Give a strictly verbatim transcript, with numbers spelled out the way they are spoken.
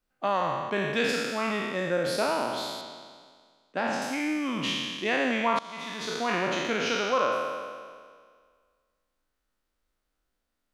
um, been disappointed in themselves. That's huge. The enemy wants to get you disappointed, what you could have, should have, would have.